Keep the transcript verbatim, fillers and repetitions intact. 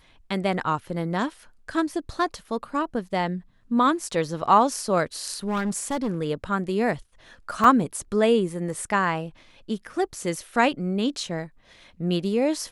And then often enough comes a plentiful crop of them. Monsters of all sorts swarm suddenly upon the earth. Comets blaze in the sky. Eclipses frighten nature. Meteors